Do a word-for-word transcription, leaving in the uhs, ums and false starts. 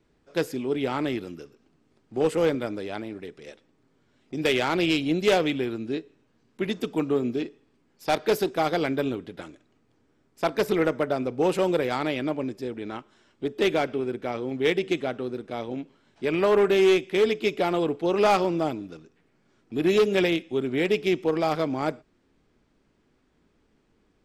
சர்க்கஸில் ஒரு யானை இருந்தது, போஷோ என்ற அந்த யானையுடைய பெயர். இந்த யானையை இந்தியாவிலிருந்து பிடித்து கொண்டு வந்து சர்க்கஸுக்காக லண்டனில் விட்டுட்டாங்க. சர்க்கஸில் விடப்பட்ட அந்த போஷோங்கிற யானை என்ன பண்ணுச்சு அப்படின்னா, வித்தை காட்டுவதற்காகவும் வேடிக்கை காட்டுவதற்காகவும் எல்லோருடைய கேளிக்கைக்கான ஒரு பொருளாகவும் தான் இருந்தது. மிருகங்களை ஒரு வேடிக்கை பொருளாக மாற்றி